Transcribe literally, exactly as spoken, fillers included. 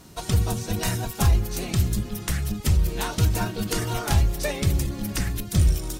Now the time to do the right thing.